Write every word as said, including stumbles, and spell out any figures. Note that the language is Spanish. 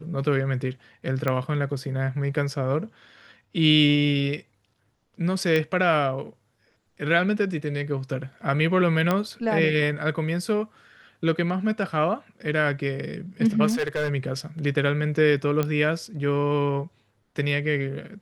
no te voy a mentir, el trabajo en la cocina es muy cansador y no sé, es para... Realmente a ti tiene que gustar. A mí por lo menos Claro. eh, al comienzo lo que más me atajaba era que estaba Ujú. cerca de mi casa. Literalmente todos los días yo tenía que